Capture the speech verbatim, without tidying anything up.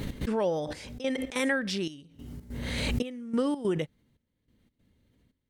role in energy, in mood.